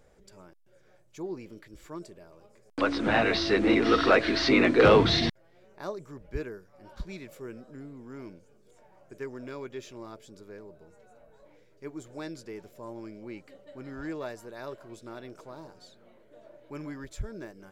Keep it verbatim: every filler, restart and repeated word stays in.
time. Joel even confronted Alec. What's the matter, Sidney? You look like you've seen a ghost. Alec grew bitter and pleaded for a new room, but there were no additional options available. It was Wednesday the following week when we realized that Alec was not in class. When we returned that night,